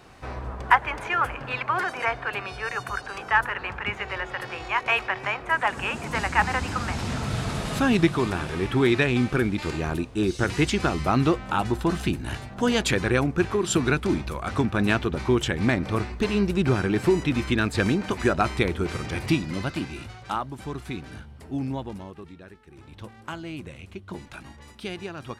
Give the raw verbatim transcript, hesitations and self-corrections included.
Attenzione, il volo diretto alle migliori opportunità per le imprese della Sardegna è in partenza dal gate della Camera di Commercio. Fai decollare le tue idee imprenditoriali e partecipa al bando Hub for Fin. Puoi accedere a un percorso gratuito accompagnato da coach e mentor per individuare le fonti di finanziamento più adatte ai tuoi progetti innovativi. Hub for Fin, un nuovo modo di dare credito alle idee che contano. Chiedi alla tua